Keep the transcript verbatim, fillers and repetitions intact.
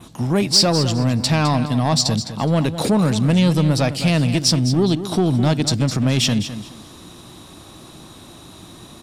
great sellers were in town in Austin. I wanted to corner as many of them as I can and get some really cool nuggets of information